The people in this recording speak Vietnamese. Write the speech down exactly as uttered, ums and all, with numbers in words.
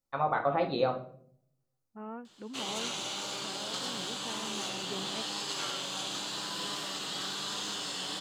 Em ơi, bà có thấy gì không? Ờ, đúng rồi. Trời ơi, tôi nghĩ sao mà dùng